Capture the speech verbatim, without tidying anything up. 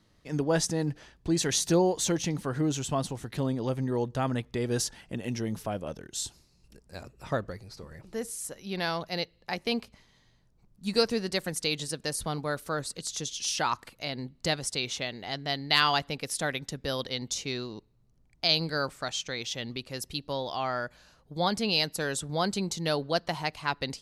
In the West End, police are still searching for who is responsible for killing eleven-year-old Dominic Davis and injuring five others. Uh, heartbreaking story. This, you know, and it, I think you go through the different stages of this one where first it's just shock and devastation. And then now I think it's starting to build into anger, frustration, because people are wanting answers, wanting to know what the heck happened